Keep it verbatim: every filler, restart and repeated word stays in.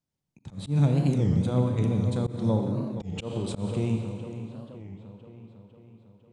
頭先喺喜靈洲喜靈洲路跌咗部手機。